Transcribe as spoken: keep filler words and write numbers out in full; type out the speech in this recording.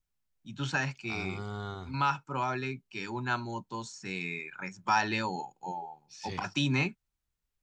Y tú sabes que Ah, más probable que una moto se resbale o, o- o sí, patine